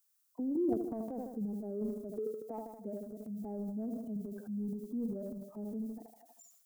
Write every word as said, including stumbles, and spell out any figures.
Only a part of Singaporeans that thought that the environment and the community were important factors.